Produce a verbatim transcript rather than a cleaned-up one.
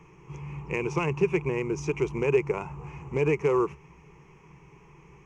And the scientific name is Citrus medica. Medica